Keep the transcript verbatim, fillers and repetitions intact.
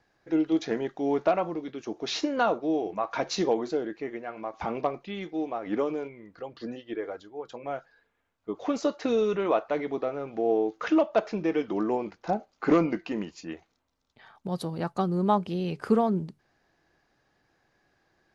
들도 재밌고 따라 부르기도 좋고 신나고 막 같이 거기서 이렇게 그냥 막 방방 뛰고 막 이러는 그런 분위기래 가지고 정말 그 콘서트를 왔다기보다는 뭐 클럽 같은 데를 놀러 온 듯한 그런 느낌이지. 맞아. 약간 음악이 그런